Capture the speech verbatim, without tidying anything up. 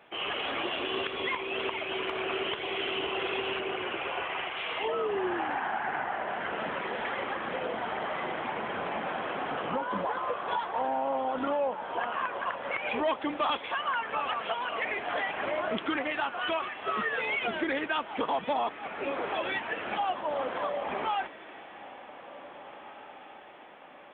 Oh no! Rockenbach! Come on, Robert, come on, get it! He's gonna hit that score! He's gonna hit that scoreboard! Oh, it's the scoreboard!